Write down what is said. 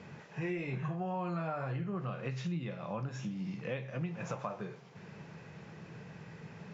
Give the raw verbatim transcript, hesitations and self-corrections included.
Hey, come on lah. You know or not actually ah honestly I I mean as a father